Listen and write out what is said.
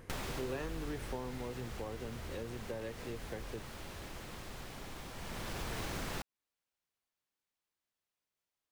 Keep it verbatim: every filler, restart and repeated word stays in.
The land reform was important as it directly affected